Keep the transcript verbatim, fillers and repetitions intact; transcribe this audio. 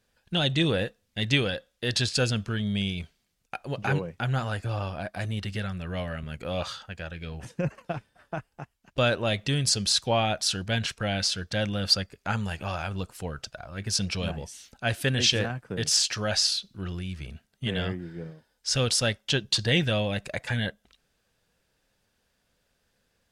No, I do it. I do it. It just doesn't bring me. I'm, I'm not like, oh, I, I need to get on the rower. I'm like, ugh, I gotta go. But like doing some squats or bench press or deadlifts, like I'm like, oh, I look forward to that. Like it's enjoyable. Nice. I finish exactly. it. It's stress relieving, you there know? You go. So it's like j- today though, like I kind of,